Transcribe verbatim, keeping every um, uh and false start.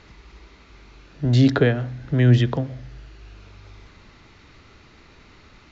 дикая мюзикл